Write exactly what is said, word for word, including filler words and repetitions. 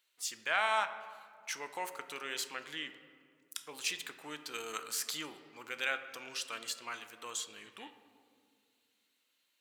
тебя, чуваков, которые смогли получить какой-то скилл благодаря тому, что они снимали видосы на YouTube,